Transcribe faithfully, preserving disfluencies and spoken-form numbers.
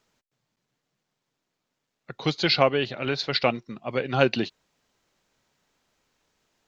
Akustisch habe ich alles verstanden, aber inhaltlich